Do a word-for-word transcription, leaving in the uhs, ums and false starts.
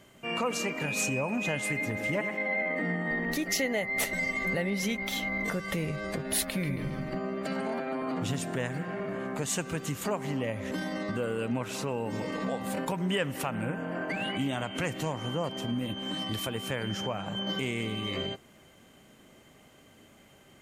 Consécration, j'en suis très fier. Kitchenette, la musique côté obscur. J'espère que ce petit florilège de morceaux combien fameux, il y en a pléthore d'autres, mais il fallait faire un choix. Et